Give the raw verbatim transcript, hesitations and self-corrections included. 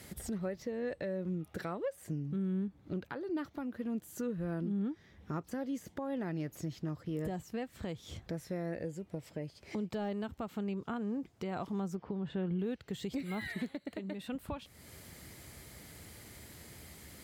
Wir sitzen heute ähm, draußen mhm. und alle Nachbarn können uns zuhören. Mhm. Hauptsache, die spoilern jetzt nicht noch hier. Das wäre frech. Das wäre äh, super frech. Und dein Nachbar von nebenan, der auch immer so komische Lötgeschichten macht, könnte ich mir schon vorstellen.